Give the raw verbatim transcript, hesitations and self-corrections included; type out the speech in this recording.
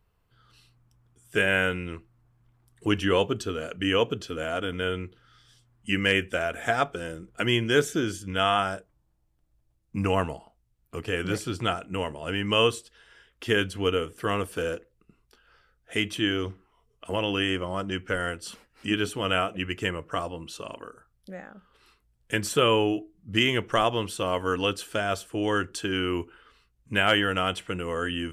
then would you open to that? Be open to that? And then you made that happen. I mean, this is not normal. Okay, this right. is not normal. I mean, most kids would have thrown a fit, hate you, I want to leave, I want new parents. You just went out and you became a problem solver. Yeah. And so being a problem solver, let's fast forward to now you're an entrepreneur. You've